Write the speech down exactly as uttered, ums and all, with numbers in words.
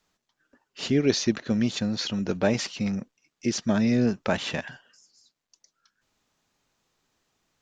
He received commissions from the Vice King Ismail Pasha.